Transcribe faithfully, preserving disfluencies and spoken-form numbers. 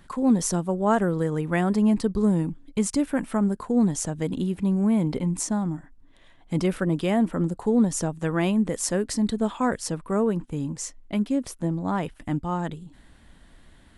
Coolness of a water lily rounding into bloom is different from the coolness of an evening wind in summer, and different again from the coolness of the rain that soaks into the hearts of growing things and gives them life and body.